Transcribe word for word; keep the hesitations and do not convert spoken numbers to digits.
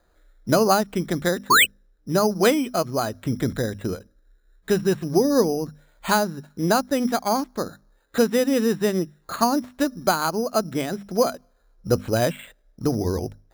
No life can compare to it. No way of life can compare to it. Because this world has nothing to offer. Because it is in constant battle against what? The flesh, the world,